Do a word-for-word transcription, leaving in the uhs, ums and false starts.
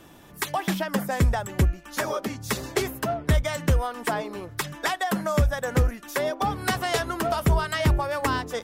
Oh, she me send that me wo bitch. She wo bitch. If the girls they want try me, let them know that they no rich. Say bomb na say you num to so na ya kwa we watch it.